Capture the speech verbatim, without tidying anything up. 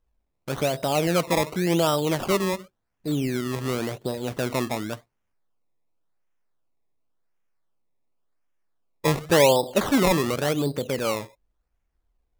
O sea, estaba viendo por aquí una, una serie y me, me, me, me está encantando. Esto es un anime realmente, pero